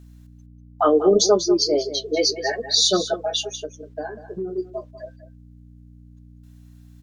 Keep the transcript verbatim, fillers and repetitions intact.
Alguns dels dissenys més grans són capaços de flotar un helicòpter.